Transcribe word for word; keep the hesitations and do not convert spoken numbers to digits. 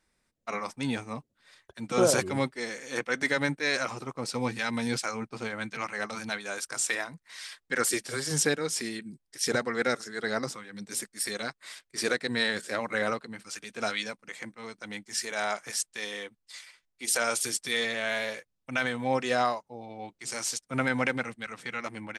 para los niños, ¿no? Entonces es Claro. como que eh, prácticamente a nosotros como somos ya niños adultos, obviamente los regalos de Navidad escasean, pero si te soy sincero, si quisiera volver a recibir regalos, obviamente si quisiera, quisiera que me sea un regalo que me facilite la vida, por ejemplo, también quisiera este quizás este, eh, una memoria o quizás este, una memoria me, re- me refiero a las memorias